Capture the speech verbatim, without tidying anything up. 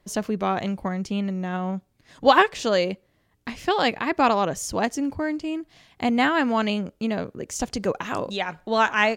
stuff we bought in quarantine. And now, well, actually, I feel like I bought a lot of sweats in quarantine, and now I'm wanting, you know, like stuff to go out. Yeah. Well, I